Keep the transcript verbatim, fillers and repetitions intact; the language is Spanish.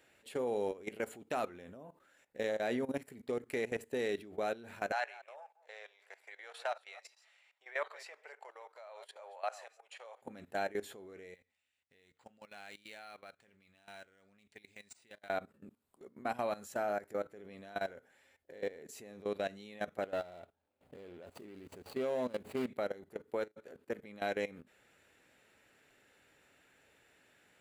hecho irrefutable, ¿no? Eh, hay un escritor que es este Yuval Harari, ¿no? El que escribió Sapiens. Y veo que siempre coloca o, sea, o hace muchos comentarios sobre eh, cómo la I A va a terminar, una inteligencia más avanzada que va a terminar eh, siendo dañina para eh, la civilización, en fin, para que pueda terminar en